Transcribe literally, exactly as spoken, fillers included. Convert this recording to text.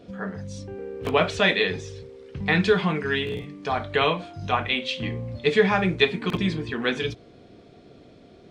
permits. The website is enter hungary dot gov dot h u. If you're having difficulties with your residence